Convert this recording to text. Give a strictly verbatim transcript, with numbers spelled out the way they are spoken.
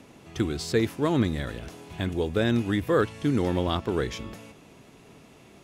to a safe roaming area and will then revert to normal operation.